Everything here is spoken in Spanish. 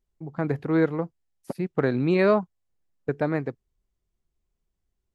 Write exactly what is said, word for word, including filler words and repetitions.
buscan destruirlo, ¿sí? Por el miedo, exactamente,